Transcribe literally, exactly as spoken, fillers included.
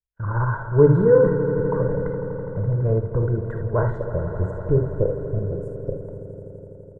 Ah, would you? He quivered, and he made believe to rush at them with his big fist in his fist.